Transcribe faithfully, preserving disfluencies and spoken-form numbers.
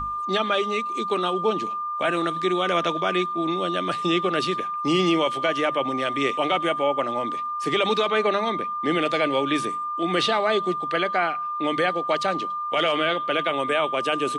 nyama yenye iko na ugonjwa. Wale unafikiri wale watakubali kununua nyama yenye iko na shida? Nyinyi wafugaji hapa mniambie, wangapi hapa wako na ng'ombe? Si kila mtu hapa iko na ng'ombe? Mimi nataka niwaulize, umeshawahi kupeleka ng'ombe yako kwa chanjo? Wale wamepeleka ng'ombe yao kwa chanjo